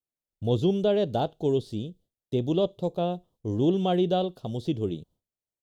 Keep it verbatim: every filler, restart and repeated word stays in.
মজুমদাৰে দাঁত কৰচি টেবুলত থকা ৰুলমাৰিডাল খামুচি ধৰি